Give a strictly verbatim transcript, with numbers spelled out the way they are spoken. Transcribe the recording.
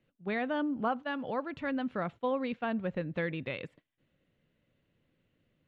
Wear them, love them, or return them for a full refund within thirty days.